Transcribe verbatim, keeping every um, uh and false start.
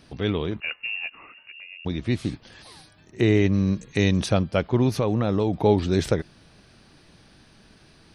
o pelo, ¿eh? Muy difícil. En, en Santa Cruz, a una low cost de esta